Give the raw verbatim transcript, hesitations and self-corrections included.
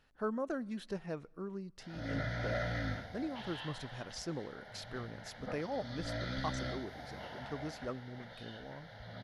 Her mother used to have early tea in bed. Many authors must have had a similar experience, but they all missed the possibilities of it until this young woman came along.